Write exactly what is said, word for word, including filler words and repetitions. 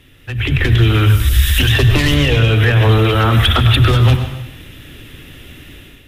Réplique de, de cette nuit euh, vers euh, un, un petit peu avant